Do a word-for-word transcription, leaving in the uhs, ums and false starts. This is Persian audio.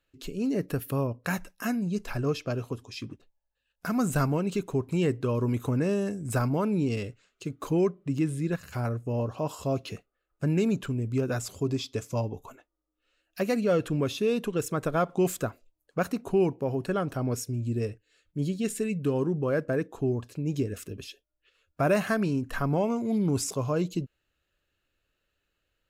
که این اتفاق قطعاً یه تلاش برای خودکشی بوده. اما زمانی که کورتنی ادعا رو میکنه زمانیه که کورت دیگه زیر خروارها خاکه و نمیتونه بیاد از خودش دفاع بکنه. اگر یادتون باشه تو قسمت قبل گفتم وقتی کورت با هتلم تماس میگیره میگه یه سری دارو باید برای کورتنی گرفته بشه. برای همین تمام اون نسخه هایی که